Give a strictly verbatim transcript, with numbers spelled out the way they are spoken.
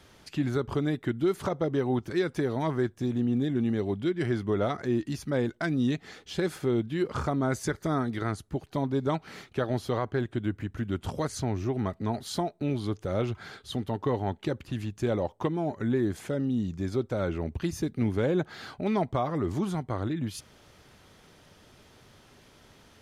qu'ils apprenaient que deux frappes à Beyrouth et à Téhéran avaient éliminé le numéro deux du Hezbollah et Ismaël Haniyeh, chef du Hamas. Certains grincent pourtant des dents, car on se rappelle que depuis plus de trois cents jours maintenant, cent onze otages sont encore en captivité. Alors comment les familles des otages ont pris cette nouvelle? On en parle, vous en parlez, Lucie.